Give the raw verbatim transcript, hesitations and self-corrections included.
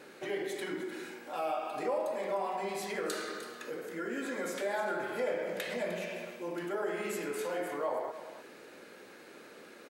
Jigs too. Uh, the opening on these here, if you're using a standard hinge, will be very easy to cipher out.